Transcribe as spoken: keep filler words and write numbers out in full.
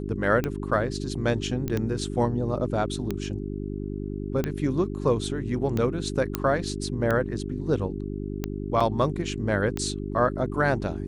the merit of Christ is mentioned in this formula of absolution. But if you look closer, you will notice that Christ's merit is belittled, while monkish merits are aggrandized.